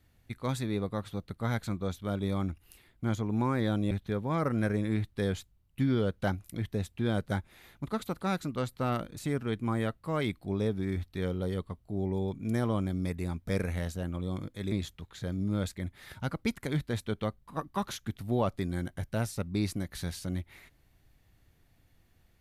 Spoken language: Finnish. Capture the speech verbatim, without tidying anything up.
kahdeksan kaksituhattakahdeksantoista väli on myös ollut Maijan ja yhtiö Warnerin yhteistyötä, yhteistyötä. Mutta kaksituhattakahdeksantoista siirryit Maija Kaiku-levyyhtiöllä, joka kuuluu Nelonen Median perheeseen, oli eli omistukseen myöskin. Aika pitkä yhteistyö, tuo kaksikymmentävuotinen tässä bisneksessä. Niin